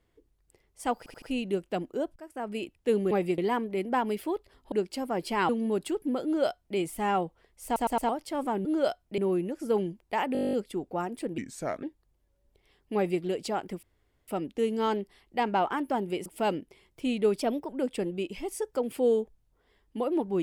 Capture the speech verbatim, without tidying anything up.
Sau khi được tẩm ướp các gia vị từ mười lăm đến ba mươi phút, được cho vào chảo, dùng một chút mỡ ngựa để xào, sau đó cho vào nước ngựa để nồi nước dùng đã được chủ quán chuẩn bị sẵn. Ngoài việc lựa chọn thực phẩm tươi ngon, đảm bảo an toàn vệ sinh thực phẩm, thì đồ chấm cũng được chuẩn bị hết sức công phu. Mỗi một buổi